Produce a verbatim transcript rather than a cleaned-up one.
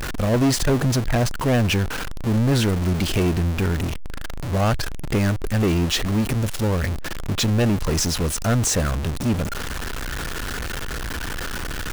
but all these tokens of past grandeur were miserably decayed and dirty. Rot, damp, and age had weakened the flooring, which in many places was unsound and even.